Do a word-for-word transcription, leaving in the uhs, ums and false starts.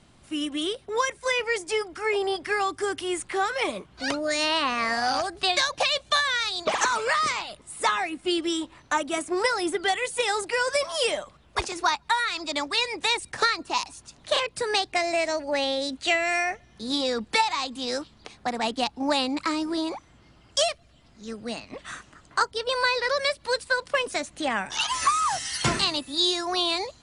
Phoebe, what flavors do Greenie Girl cookies come in? Well, there's... Okay, fine! All right! Sorry, Phoebe. I guess Millie's a better sales girl than you. Which is why I'm gonna win this contest. Care to make a little wager? You bet I do. What do I get when I win? If you win, I'll give you my Little Miss Bootsville Princess tiara. And if you win?